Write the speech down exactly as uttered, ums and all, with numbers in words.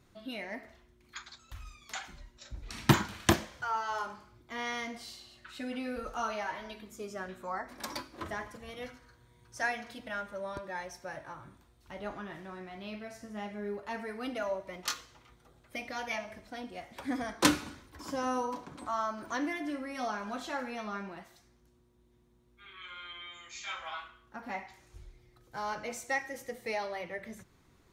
here. Um, and should we do, oh yeah, and you can see zone four. It's activated. Sorry to keep it on for long, guys, but um, I don't want to annoy my neighbors because I have every, every window open. Thank God they haven't complained yet. So, um, I'm going to do re-alarm. What should I re-alarm with? Mm, Chevron. Okay. Um, expect this to fail later because